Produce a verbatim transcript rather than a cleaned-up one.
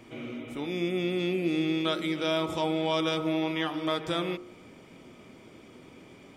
ثم إذا خوله نعمة